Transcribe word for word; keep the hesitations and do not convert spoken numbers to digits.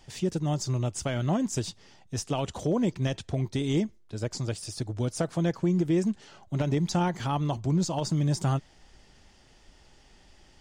vierte neunzehnhundertzweiundneunzig ist laut chroniknet punkt de der sechsundsechzigste Geburtstag von der Queen gewesen. Und an dem Tag haben noch Bundesaußenminister